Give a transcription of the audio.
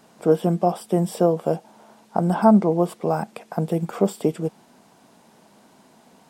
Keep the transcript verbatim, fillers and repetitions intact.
It was embossed in silver, and the handle was black and encrusted with